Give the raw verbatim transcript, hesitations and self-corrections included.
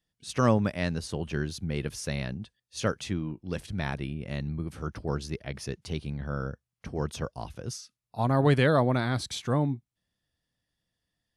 Strom and the soldiers made of sand start to lift Maddie and move her towards the exit, taking her towards her office. On our way there, I want to ask Strom,